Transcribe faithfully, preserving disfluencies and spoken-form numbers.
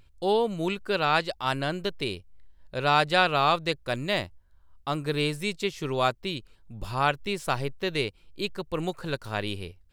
ओह् मुल्क राज आनंद ते राजा राव दे कन्नै अंग्रेज़ी च शुरुआती भारती साहित्य दे इक प्रमुख लखारी हे।